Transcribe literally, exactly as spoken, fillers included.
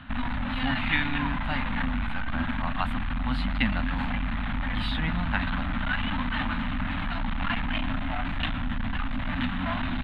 いうタイプの居酒屋とか、あ、そう、個人店だと一緒に飲んだりとか。